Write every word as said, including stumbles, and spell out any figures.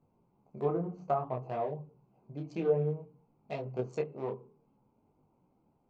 Golden Star Hotel, Beatty Lane and Pesek Road.